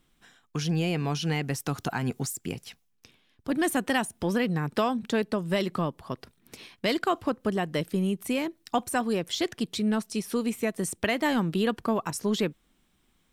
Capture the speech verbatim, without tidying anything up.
Už nie je možné bez tohto ani uspieť. Poďme sa teraz pozrieť na to, čo je to veľkoobchod. Veľkoobchod podľa definície obsahuje všetky činnosti súvisiace s predajom výrobkov a služieb.